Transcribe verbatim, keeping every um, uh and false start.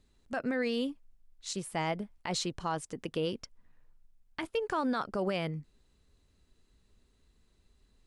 "But Marie," she said as she paused at the gate, "I think I'll not go in."